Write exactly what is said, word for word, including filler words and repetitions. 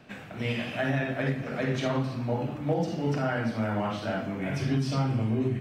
I mean, I had I, I jumped mul multiple times when I watched that movie. That's a good sign of a movie.